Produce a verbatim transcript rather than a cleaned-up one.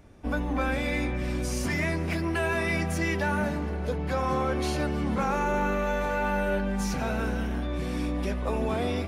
บ้างไหมเสียงข้างในที่ดังตะโกนฉันรักเธอเก็บเอาไว้